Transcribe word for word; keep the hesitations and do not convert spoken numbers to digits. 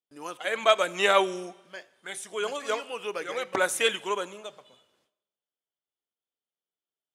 Aimba ba niaou. Mais si vous avez placé le gros baninga papa.